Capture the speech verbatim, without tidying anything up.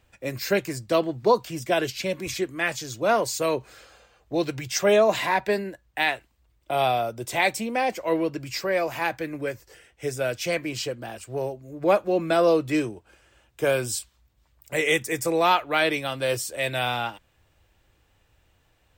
And Trick is double booked. He's got his championship match as well. So will the betrayal happen at uh, the tag team match, or will the betrayal happen with his uh, championship match? Well, what will Melo do? Because it's it's a lot riding on this, and uh,